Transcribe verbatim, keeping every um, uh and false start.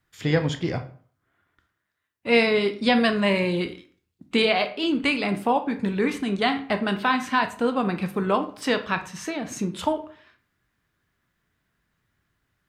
flere moskéer? Øh, jamen, øh, det er en del af en forebyggende løsning, ja, at man faktisk har et sted, hvor man kan få lov til at praktisere sin tro.